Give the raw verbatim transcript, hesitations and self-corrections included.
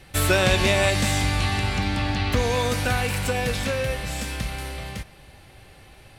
Chcę mieć, tutaj chcę żyć.